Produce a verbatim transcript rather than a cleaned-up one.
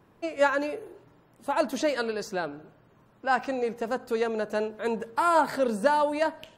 يعني فعلت شيئا للإسلام، لكني التفت يمنة عند آخر زاوية